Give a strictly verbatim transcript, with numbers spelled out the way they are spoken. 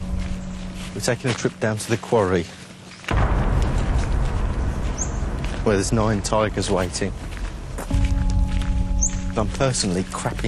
We're taking a trip down to the quarry, where there's nine tigers waiting. I'm personally crapping